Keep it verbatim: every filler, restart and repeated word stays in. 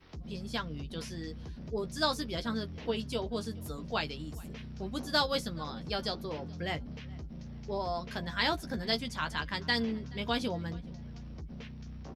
偏向于就是我知道是比较像是归咎或是责怪的意思，我不知道为什么要叫做 blame， 我可能还要可能再去查查看，但没关系，我们